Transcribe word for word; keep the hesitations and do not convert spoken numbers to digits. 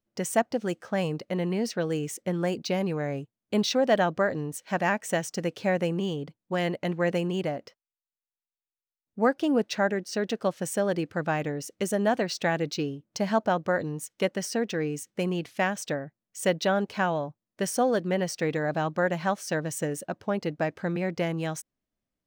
deceptively claimed in a news release in late January, ensure that Albertans have access to the care they need, when and where they need it. Working with chartered surgical facility providers is another strategy to help Albertans get the surgeries they need faster, said John Cowell, the sole administrator of Alberta Health Services appointed by Premier Danielle